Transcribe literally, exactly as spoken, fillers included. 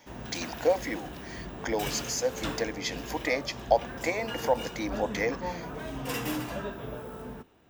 Team curfew. Close-circuit television footage obtained from the team hotel